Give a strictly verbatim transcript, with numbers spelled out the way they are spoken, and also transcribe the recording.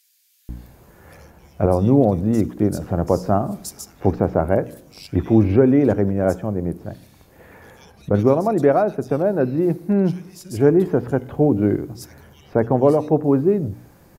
Alors nous, on dit, écoutez, ça n'a pas de sens, il faut que ça s'arrête, il faut geler la rémunération des médecins. Ben, le gouvernement libéral, cette semaine, a dit, hum, geler, ce serait trop dur. C'est qu'on va leur proposer